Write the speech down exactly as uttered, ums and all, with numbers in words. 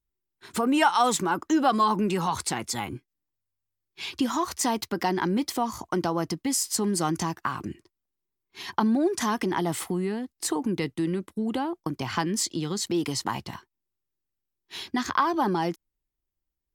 Von mir aus mag übermorgen die Hochzeit sein.« Die Hochzeit begann am Mittwoch und dauerte bis zum Sonntagabend. Am Montag in aller Frühe zogen der dünne Bruder und der Hans ihres Weges weiter. Nach abermals